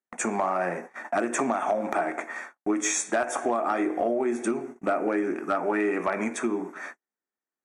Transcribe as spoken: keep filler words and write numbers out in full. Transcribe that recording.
to my add it to my home pack, which that's what I always do. That way, that way, if I need to